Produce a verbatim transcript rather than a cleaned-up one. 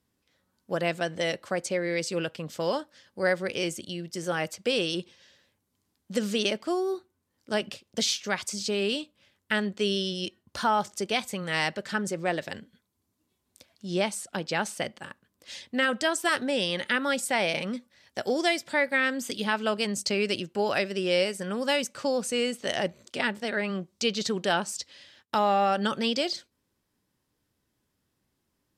whatever the criteria is you're looking for, wherever it is that you desire to be, the vehicle, like the strategy and the path to getting there becomes irrelevant. Yes, I just said that. Now, does that mean, am I saying that all those programs that you have logins to that you've bought over the years and all those courses that are gathering digital dust are not needed?